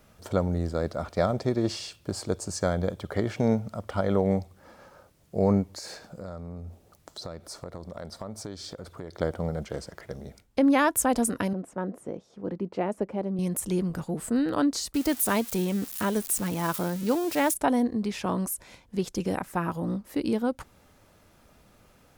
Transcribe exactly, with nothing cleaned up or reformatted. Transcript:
Philharmonie seit acht Jahren tätig, bis letztes Jahr in der Education-Abteilung und ähm, seit zweitausendeinundzwanzig als Projektleitung in der Jazz Academy. Im Jahr zweitausendeinundzwanzig wurde die Jazz Academy ins Leben gerufen und bietet seitdem alle zwei Jahre jungen Jazztalenten die Chance, wichtige Erfahrungen für ihre